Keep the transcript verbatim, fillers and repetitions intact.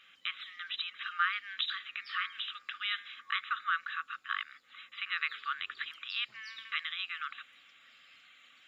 Essen im Stehen vermeiden, stressige Zeiten strukturieren, einfach mal im Körper bleiben. Finger weg von extremen Diäten, keine Regeln und...